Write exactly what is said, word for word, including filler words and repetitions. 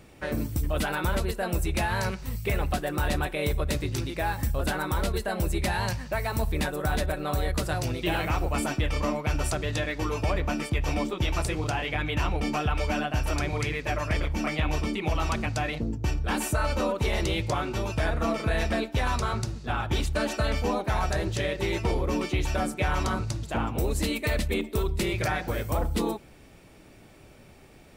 Osa una mano questa musica che non fa del male ma che i potenti giudica. Osa una mano questa musica, ragamuffin naturale per noi è cosa unica. Tira capo, passa Pietro provocando a viaggiare con fuori. Batti schietto, mo sto tempo a segutare. Camminiamo, balliamo con la danza, mai morire terror rebel. Accompagniamo tutti, molamo a cantare. L'assalto tieni quando terror rebel chiama. La pista sta infuocata, in ceti puro ci sta sgama. Sta musica e per tutti, crai quei portu.